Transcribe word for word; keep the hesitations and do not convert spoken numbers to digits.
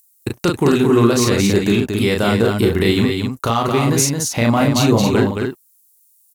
രക്തക്കുഴലുകളുള്ള ശരീരത്തിൽ ഏതാണ്ട് എവിടെയും കാവേനസ് ഹെമാൻജിയോമകൾ